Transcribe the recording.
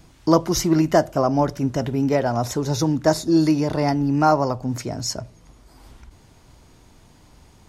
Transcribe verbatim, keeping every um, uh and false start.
La possibilitat que la mort intervinguera en els seus assumptes li reanimava la confiança.